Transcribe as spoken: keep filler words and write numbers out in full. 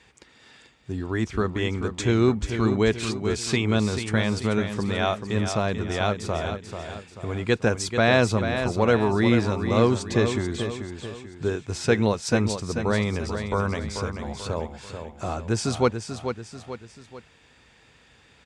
The urethra being the tube through which the semen is transmitted from the out, inside to the outside. And when you get that spasm, for whatever reason, those tissues, the, the signal it sends to the brain is a burning signal. So uh, this is what this is what this is what this is what